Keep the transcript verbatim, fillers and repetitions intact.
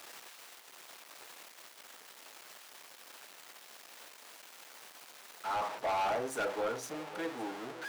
Rapaz, agora você me pegou.